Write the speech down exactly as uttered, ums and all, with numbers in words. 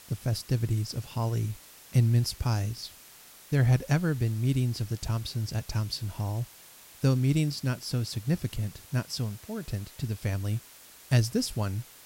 the festivities of holly and mince pies. There had ever been meetings of the Thompsons at Thompson Hall, though meetings not so significant, not so important to the family, as this one